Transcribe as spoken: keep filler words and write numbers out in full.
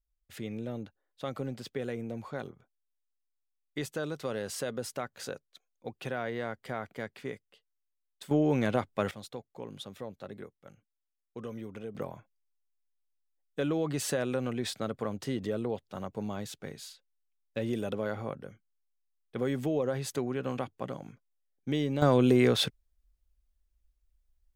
i Finland, så han kunde inte spela in dem själv. Istället var det Sebbe Staxet och Kraja Kaka Kvek, två unga rappare från Stockholm som frontade gruppen. Och de gjorde det bra. Jag låg i cellen och lyssnade på de tidiga låtarna på MySpace. Jag gillade vad jag hörde. Det var ju våra historier de rappade om. Mina och Leos